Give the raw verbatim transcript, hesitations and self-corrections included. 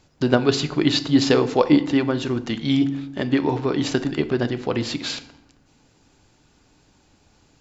The number sequence is T seven four eight three one zero T E and date of birth is thirteen April nineteen forty-six.